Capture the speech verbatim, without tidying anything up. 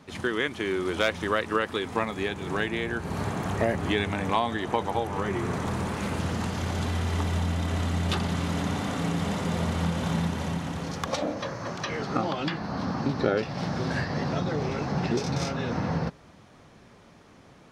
Screw into is actually right directly in front of the edge of the radiator. Right. You get him any longer, you poke a hole in the radiator. There's one. Okay. Another one is not in.